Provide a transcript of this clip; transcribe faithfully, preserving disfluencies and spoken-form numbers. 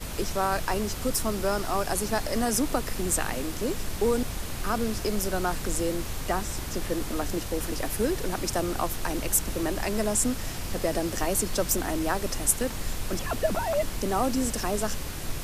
Ich war eigentlich kurz vorm Burnout, also ich war in einer Superkrise eigentlich und habe mich eben so danach gesehen, das zu finden, was mich beruflich erfüllt und habe mich dann auf ein Experiment eingelassen. Ich habe ja dann dreißig Jobs in einem Jahr getestet und ich habe dabei genau diese drei Sachen